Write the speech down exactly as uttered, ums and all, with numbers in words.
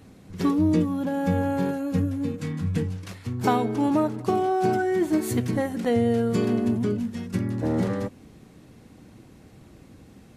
Alguma coisa se perdeu.